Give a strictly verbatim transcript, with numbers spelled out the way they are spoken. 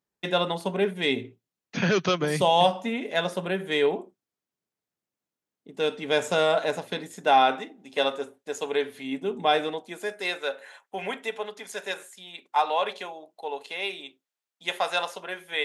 dela não sobreviver. Eu também. Sorte, ela sobreviveu. Então eu tive essa, essa felicidade de que ela ter, ter sobrevivido, mas eu não tinha certeza. Por muito tempo eu não tive certeza se a Lori que eu coloquei ia fazer ela sobreviver.